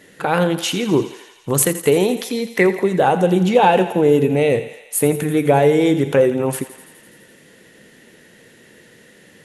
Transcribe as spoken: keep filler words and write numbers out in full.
Carro antigo, você tem que ter o cuidado ali diário com ele, né? Sempre ligar ele para ele não ficar